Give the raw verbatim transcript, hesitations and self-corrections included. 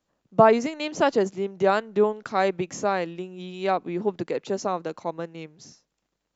By using names such as Lim Denan Denon Cai Bixia and Lim Yi Yong we hope to capture some of the common names